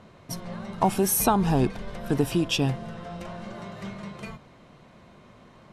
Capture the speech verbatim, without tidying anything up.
offers some hope for the future.